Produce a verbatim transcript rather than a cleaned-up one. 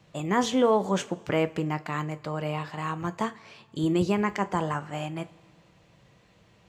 Ένας λόγος που πρέπει να κάνετε ωραία γράμματα είναι για να καταλαβαίνετε